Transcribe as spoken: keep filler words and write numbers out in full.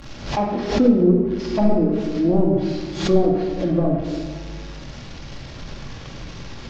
absolute, spiders, worms, slugs, and bugs.